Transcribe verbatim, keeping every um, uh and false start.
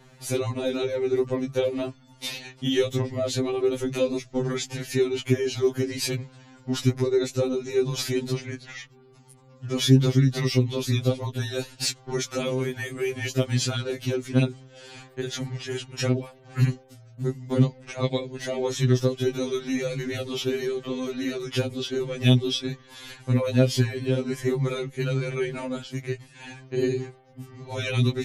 será una del área metropolitana y otros más se van a ver afectados por restricciones, que es lo que dicen. Usted puede gastar al día doscientos litros. doscientos litros son doscientas botellas, cuesta en, en esta mesa de aquí al final. Eso es mucha agua. Bueno, mucha agua, mucha agua si no está usted todo el día aliviándose, o todo el día duchándose o bañándose. Bueno, bañarse ya decía Umbral que era de Reinaona, así que eh, voy llegando.